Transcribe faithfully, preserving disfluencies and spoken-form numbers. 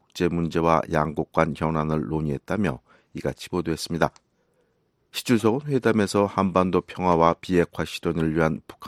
국제 문제와 양국 간 현안을 논의했다며 이같이 보도했습니다. 시 주석은 회담에서 한반도 평화와 비핵화 실현을 위한 북한